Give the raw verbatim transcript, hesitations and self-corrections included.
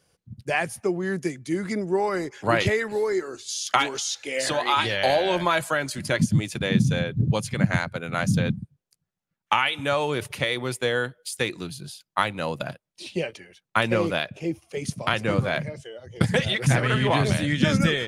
That's the weird thing. Duke and Roy, right. McKay and Roy are, I, are scary. So I, yeah. all of my friends who texted me today said, what's going to happen? And I said, I know if K was there, State loses. I know that. Yeah, dude. I know K, that. K face I know that. Okay, so you can say whatever you, you want, just, man. You just no, no, did.